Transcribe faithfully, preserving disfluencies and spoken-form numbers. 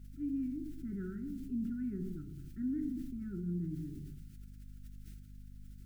Please, said I, enjoy yourself, and let's stay out all night.